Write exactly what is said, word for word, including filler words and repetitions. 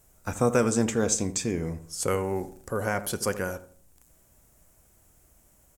I thought that was interesting too. So perhaps it's like a